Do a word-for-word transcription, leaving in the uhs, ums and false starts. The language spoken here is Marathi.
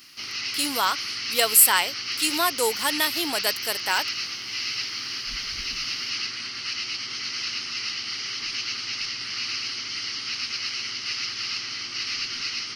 किंवा व्यवसाय किंवा दोघांनाही मदत करतात,